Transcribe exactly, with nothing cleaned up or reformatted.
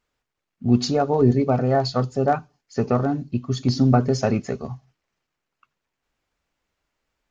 Gutxiago irribarrea sortzera zetorren ikuskizun batez aritzeko.